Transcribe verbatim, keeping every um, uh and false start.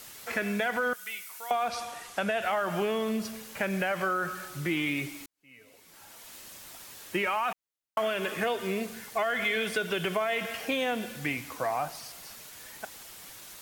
can never be crossed and that our wounds can never be healed. The author Alan Hilton argues that the divide can be crossed.